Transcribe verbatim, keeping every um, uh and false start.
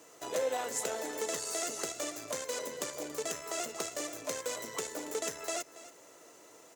Esperanza.